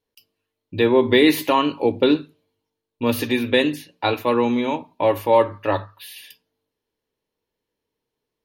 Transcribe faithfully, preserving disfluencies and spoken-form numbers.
They were based on Opel, Mercedes-Benz, Alfa Romeo or Ford trucks.